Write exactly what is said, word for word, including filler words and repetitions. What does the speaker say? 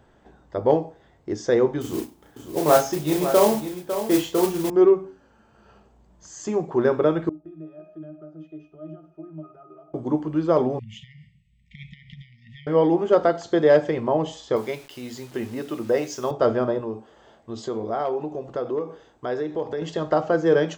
Tá bom? Esse aí é o bizu. Vamos lá, seguindo então, seguindo, então questão de número cinco. Lembrando que o P D F, né, com essas questões já foi mandado lá para o grupo dos alunos. O aluno já está com esse P D F em mãos. Se alguém quis imprimir, tudo bem. Se não está vendo aí no, no celular ou no computador. Mas é importante tentar fazer antes